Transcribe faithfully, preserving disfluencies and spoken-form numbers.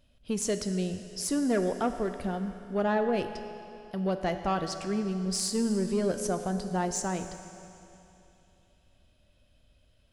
He said to me, Soon there will upward come what I await, and what thy thought is dreaming will soon reveal itself unto thy sight.